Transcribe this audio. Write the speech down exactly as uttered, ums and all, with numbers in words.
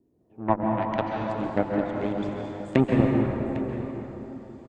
Thinking of you.